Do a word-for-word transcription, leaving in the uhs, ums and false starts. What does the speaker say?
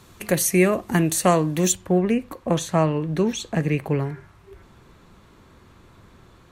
Edificació en sòl d'ús públic o sòl d'ús agrícola.